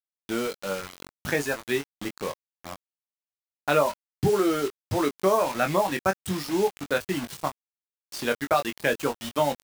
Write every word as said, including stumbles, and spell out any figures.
de euh, préserver les corps. Hein. Alors, pour le, pour le corps, la mort n'est pas toujours tout à fait une fin. Si la plupart des créatures vivantes